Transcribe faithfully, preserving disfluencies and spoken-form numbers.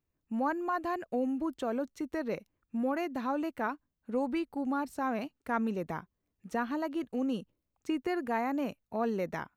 ᱢᱚᱱᱢᱟᱫᱟᱱ ᱚᱢᱵᱩ ᱪᱚᱞᱚᱛ ᱪᱤᱛᱟᱹᱨ ᱨᱮ ᱢᱚᱬᱮ ᱫᱷᱟᱣ ᱞᱮᱠᱟ ᱨᱚᱵᱤ ᱠᱩᱢᱟᱨ ᱥᱟᱣᱮ ᱠᱟᱹᱢᱤ ᱞᱮᱫᱟ, ᱡᱟᱦᱟᱸ ᱞᱟᱹᱜᱤᱫ ᱩᱱᱤ ᱪᱤᱛᱟᱹᱨ ᱜᱟᱭᱟᱱ ᱮ ᱚᱞ ᱞᱮᱫᱟ ᱾